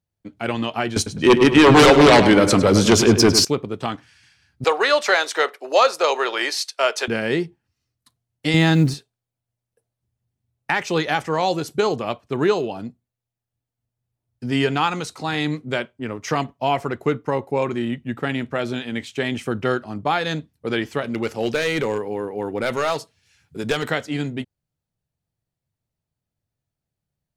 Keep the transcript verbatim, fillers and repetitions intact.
I don't know. I just it, it, it, we, we all do that sometimes. It's just it's it's a slip of the tongue. The real transcript was though released uh, today, and actually, after all this buildup, the real one, the anonymous claim that you know Trump offered a quid pro quo to the U- Ukrainian president in exchange for dirt on Biden, or that he threatened to withhold aid, or or or whatever else. The Democrats even. Be-